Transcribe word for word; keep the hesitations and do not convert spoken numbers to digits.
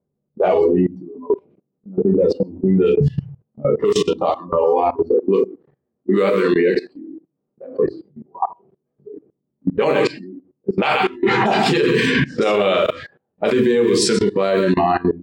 that would lead to emotion. And I think that's one thing that uh, coaches are talking about a lot. Is like, look, we go out there and we execute. That place is going to be rocky. We don't execute. It's not going to be rocky. So uh, I think being able to simplify your mind and